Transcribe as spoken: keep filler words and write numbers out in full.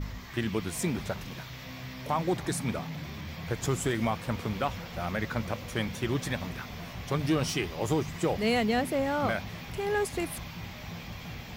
빌보드 싱글 차트입니다. 광고 듣겠습니다. 배철수의 음악 캠프입니다. 자, 아메리칸 탑 이십로 진행합니다. 전주현 씨 어서 오십시오. 네, 안녕하세요. 네. 테일러 스위프트